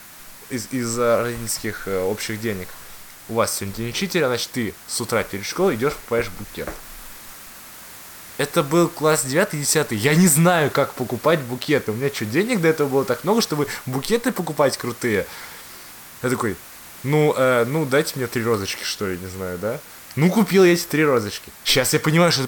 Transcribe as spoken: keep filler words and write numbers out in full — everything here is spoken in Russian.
из- из-за родительских э, общих денег. У вас сегодня день учителя, значит, ты с утра перед школой идешь, покупаешь букет. Это был класс девятый-десятый. Я не знаю, как покупать букеты. У меня что, денег до этого было так много, чтобы букеты покупать крутые? Я такой, ну, э, ну дайте мне три розочки, что ли, не знаю, да? Ну, купил я эти три розочки. Сейчас я понимаю, что